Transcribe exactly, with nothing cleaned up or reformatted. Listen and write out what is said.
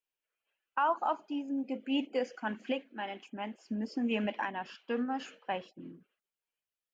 Auch auf diesem Gebiet des Konfliktmanagements müssen wir mit einer Stimme sprechen.